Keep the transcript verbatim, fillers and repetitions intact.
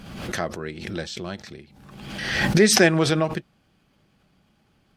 recovery less likely. This then was an opportunity